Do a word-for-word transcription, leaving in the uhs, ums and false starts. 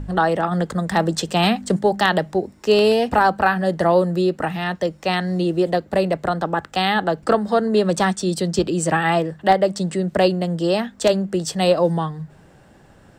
đòi rong được nông khai vị trí cá chấm po cá để phụ kê prao prao nơi drone vi praha từ can đi việt đặc prey để pron tập bát cá đòi krom hôn miền mà cha chi chôn chết Israel đã được chinh chun prey nâng ghé tranh bị này ô mong